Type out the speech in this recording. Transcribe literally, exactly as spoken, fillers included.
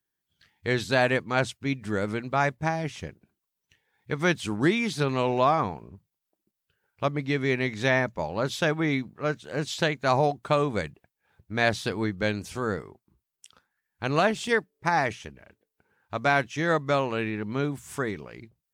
is that it must be driven by passion. If it's reason alone, let me give you an example. Let's say we, let's, let's take the whole COVID mess that we've been through. Unless you're passionate about your ability to move freely